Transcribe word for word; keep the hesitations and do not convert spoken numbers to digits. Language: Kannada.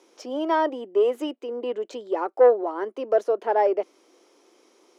ಚೀನಾದ ಈ ದೇಸಿ ತಿಂಡಿ ರುಚಿ ಯಾಕೋ ವಾಂತಿ ಬರ್ಸೋ ಥರ ಇದೆ.